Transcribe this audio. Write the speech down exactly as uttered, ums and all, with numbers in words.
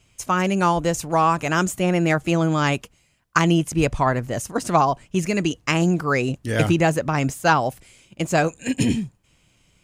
finding all this rock, and I'm standing there feeling like I need to be a part of this. First of all, he's going to be angry yeah. if he does it by himself. And so